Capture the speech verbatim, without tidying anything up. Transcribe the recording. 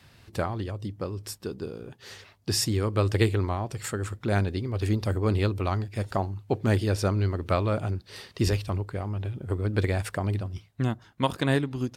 Italië, ja, die belt, de, de, de C E O belt regelmatig voor, voor kleine dingen, maar die vindt dat gewoon heel belangrijk. Hij kan op mijn gsm-nummer bellen en die zegt dan ook, ja, met een groot bedrijf kan ik dat niet. Ja, mag ik een hele brutale